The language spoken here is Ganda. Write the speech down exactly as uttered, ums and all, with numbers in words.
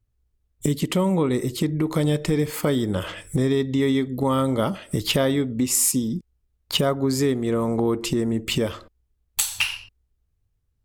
Ekitongole ekiddukanya terefayina ne leediyo y'eggwanga ekya U B C kyaguze emirongooti emipya.